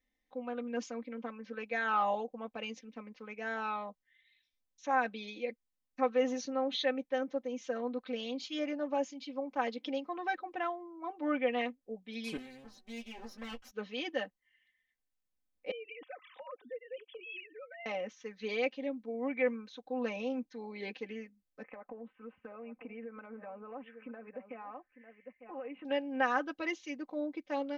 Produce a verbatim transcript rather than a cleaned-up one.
com uma iluminação que não tá muito legal, ou com uma aparência que não tá muito legal, sabe? E talvez isso não chame tanto a atenção do cliente e ele não vai sentir vontade. Que nem quando vai comprar um hambúrguer, né? O Big, os Big, os Macs da vida. Eles, a foto deles é incrível, né? Você vê aquele hambúrguer suculento e aquele, aquela construção incrível, maravilhosa. Lógico que na vida real, hoje não é nada parecido com o que tá na,